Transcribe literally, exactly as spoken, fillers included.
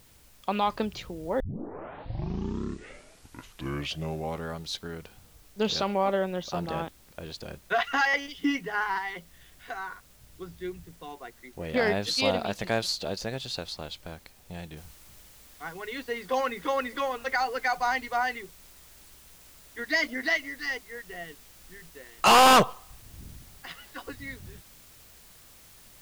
I'll knock him to work. If there's no water, I'm screwed. There's yeah. some water and there's some I'm not. Dead. I just died. He died. Was doomed to fall by creepers. Wait, Here, I have sla I think I have. I think I just have slash back. Yeah, I do. Alright, when you say he's going, he's going, he's going. Look out! Look out behind you! Behind you! You're dead! You're dead! You're dead! You're dead! You're dead! Oh! I told you.